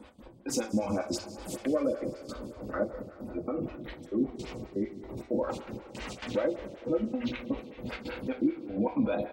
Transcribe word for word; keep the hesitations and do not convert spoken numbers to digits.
This more has four legs, right? One, two, three, four, right? If we one back,